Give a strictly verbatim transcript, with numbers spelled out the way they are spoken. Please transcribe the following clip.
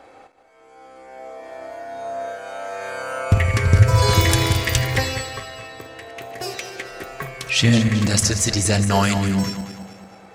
Schön, dass du zu dieser neuen